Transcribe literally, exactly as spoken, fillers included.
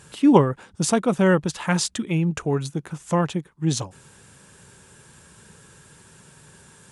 cure, the psychotherapist has to aim towards the cathartic result.